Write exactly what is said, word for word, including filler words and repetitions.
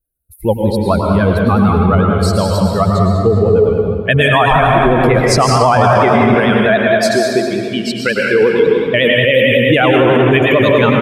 flog this bloke, he owes money on the road and stole some drugs or whatever. And then I have to work out some way of getting around that and still keeping his credibility. And, and, and yeah, well, they've got a gun